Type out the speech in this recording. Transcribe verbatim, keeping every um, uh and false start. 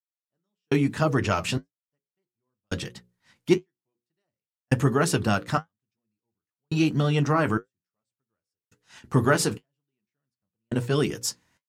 Show you coverage options that fit your budget. Get at Progressive dot com. twenty-eight million drivers. Progressive and affiliates.